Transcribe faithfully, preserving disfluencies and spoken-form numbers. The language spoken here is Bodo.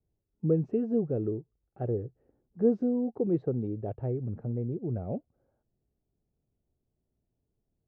मोनसे जौगालु आरो गोजौ कमिसननि दाथाय मोनखांनायनि उनाव